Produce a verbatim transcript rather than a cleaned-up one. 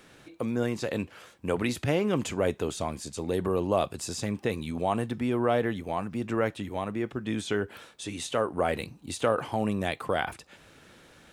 A million, and nobody's paying them to write those songs. It's a labor of love. It's the same thing. You wanted to be a writer, you want to be a director, you want to be a producer, so you start writing. You start honing that craft.